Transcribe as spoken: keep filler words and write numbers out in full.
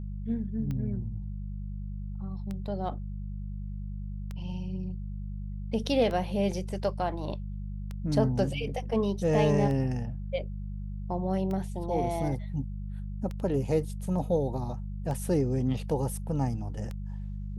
うんうんううん。ん。あ、本当だ。えー、できれば平日とかにうちょっと贅ん。沢に行きえたいなっえ、て思いますね。そうですね。やっぱり平日の方が安い上に人が少ないので、